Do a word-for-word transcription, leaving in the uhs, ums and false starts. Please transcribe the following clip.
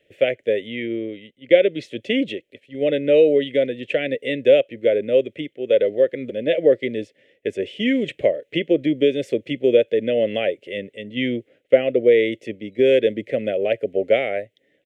the fact that you you got to be strategic. If you want to know where you're gonna you're trying to end up, you've got to know the people that are working. The networking is is a huge part. People do business with people that they know and like, and and you found a way to be good and become that likable guy